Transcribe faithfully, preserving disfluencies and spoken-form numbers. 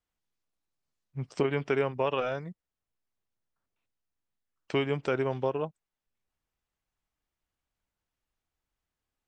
انت طول اليوم تقريبا بره يعني؟ طول اليوم تقريبا بره.